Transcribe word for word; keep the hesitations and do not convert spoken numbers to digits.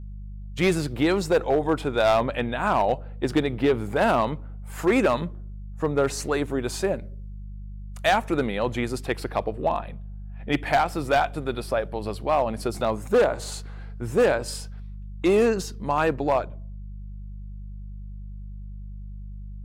Jesus gives that over to them and now is going to give them freedom from their slavery to sin. After the meal, Jesus takes a cup of wine, and he passes that to the disciples as well, and he says, now this, this is my blood.